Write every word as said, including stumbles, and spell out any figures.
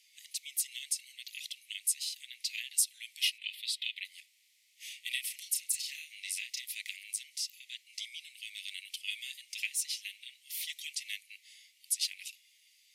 entmied sie neunzehnhundertachtundneunzig einen Teil des olympischen Dorfes Dobrynia. In den fünfundzwanzig Jahren, die seitdem vergangen sind, arbeiten die Minenräumerinnen und Räumer in dreißig Ländern auf vier Kontinenten und sichern nach